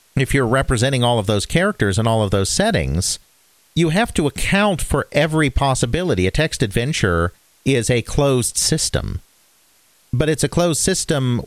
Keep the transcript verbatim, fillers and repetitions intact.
if you're representing all of those characters and all of those settings, you have to account for every possibility. A text adventure is a closed system, but it's a closed system